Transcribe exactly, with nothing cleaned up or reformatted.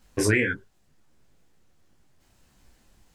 فظيع.